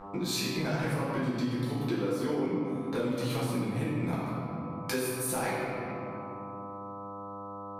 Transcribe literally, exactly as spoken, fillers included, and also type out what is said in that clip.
Schick mir einfach bitte die gedruckte Version, damit ich was in den Händen habe. Das zeigt